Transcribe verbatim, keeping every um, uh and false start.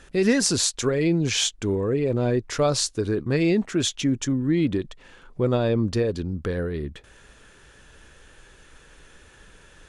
It is a strange story, and I trust that it may interest you to read it when I am dead and buried.